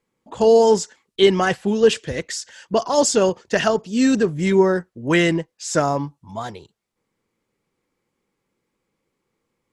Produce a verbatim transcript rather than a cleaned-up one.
holes in my foolish picks, but also to help you, the viewer, win some money.